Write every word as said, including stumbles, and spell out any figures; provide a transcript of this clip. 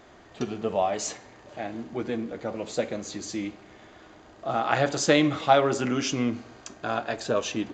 to the device, and within a couple of seconds you see uh, I have the same high resolution uh, Excel sheet